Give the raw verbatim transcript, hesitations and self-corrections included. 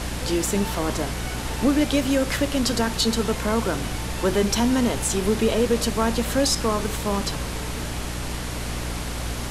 Using fodder. We will give you a quick introduction to the program. Within ten minutes, you will be able to write your first draw with fodder.